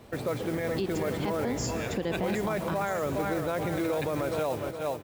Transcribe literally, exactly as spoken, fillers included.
Starts demanding too much money. Well, you might fire him because I can do it all by myself.